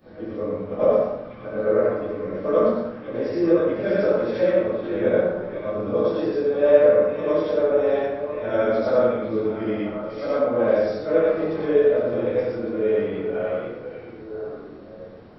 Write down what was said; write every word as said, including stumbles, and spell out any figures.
somewhere spread into it until it gets to the